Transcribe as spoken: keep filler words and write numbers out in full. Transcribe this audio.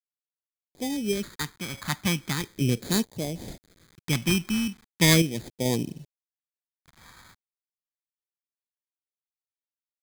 Four years after a couple died in a car crash, their baby boy was born.